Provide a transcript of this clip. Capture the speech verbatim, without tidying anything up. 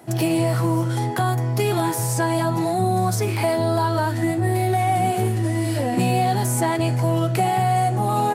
Kiehuu kattilassa ja muusi hellalla hymyilee. Mielessäni kulkee